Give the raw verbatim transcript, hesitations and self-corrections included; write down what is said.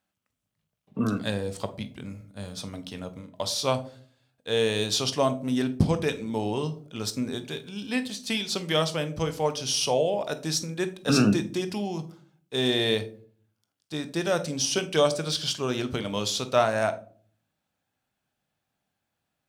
mm. øh, fra Bibelen, øh, som man kender dem. Og så, øh, så slår han dem ihjel på den måde, eller sådan øh, lidt i stil, som vi også var inde på i forhold til Saw, at det er sådan lidt, altså mm. det, det du, øh, det, det der er din synd, det er også det, der skal slå dig ihjel på en eller anden måde, så der er